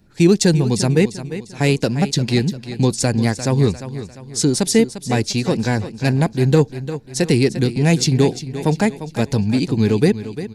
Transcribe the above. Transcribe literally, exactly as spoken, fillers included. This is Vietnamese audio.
Khi bước chân vào một giám bếp hay tận mắt chứng kiến một dàn nhạc giao hưởng, sự sắp xếp bài trí gọn gàng, ngăn nắp đến đâu sẽ thể hiện được ngay trình độ, phong cách và thẩm mỹ của người đầu bếp.